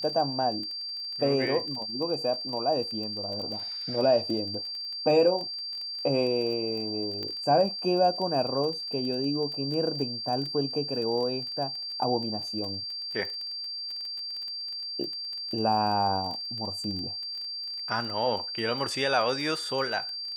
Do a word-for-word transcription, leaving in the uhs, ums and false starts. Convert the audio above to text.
está tan mal. Pero okay. no digo que sea, no la defiendo, la verdad. No la defiendo. Pero, eh, ¿sabes qué va con arroz? Que yo digo que Neandertal fue el que creó esta abominación. ¿Qué? La morcilla. Ah, no, que yo la morcilla la odio sola.